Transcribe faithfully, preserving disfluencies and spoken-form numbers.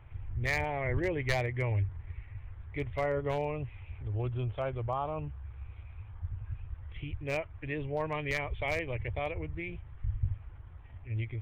Now I really got it going. Good fire going. The wood's inside the bottom. It's heating up. It is warm on the outside like I thought it would be. And you can